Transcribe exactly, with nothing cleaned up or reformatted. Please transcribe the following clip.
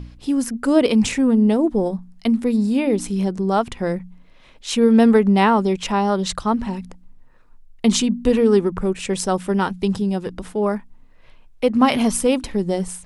He was good and true and noble, and for years he had loved her. She remembered now their childish compact, and she bitterly reproached herself for not thinking of it before. It might have saved her this.